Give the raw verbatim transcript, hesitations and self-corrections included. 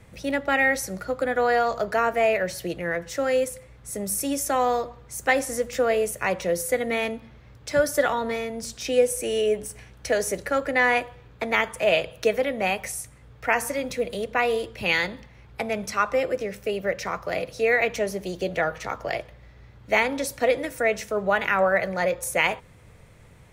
peanut butter, some coconut oil, agave or sweetener of choice, some sea salt, spices of choice. I chose cinnamon, toasted almonds, chia seeds, toasted coconut, and that's it. Give it a mix, press it into an eight by eight pan, and then top it with your favorite chocolate. Here I chose a vegan dark chocolate. Then just put it in the fridge for one hour and let it set.